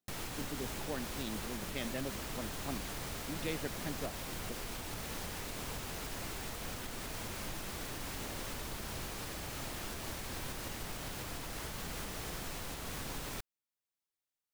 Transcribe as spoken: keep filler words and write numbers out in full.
into this quarantine during the pandemic of twenty twenty. D Js are pent up.